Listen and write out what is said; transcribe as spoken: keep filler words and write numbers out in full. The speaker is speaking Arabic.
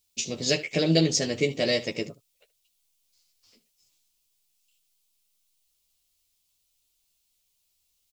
مش متذكر الكلام ده، من سنتين ثلاثة كده.